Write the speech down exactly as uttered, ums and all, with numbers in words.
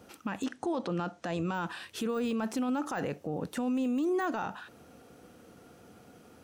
まあ、一校となった今広い町の中でこう町民みんなが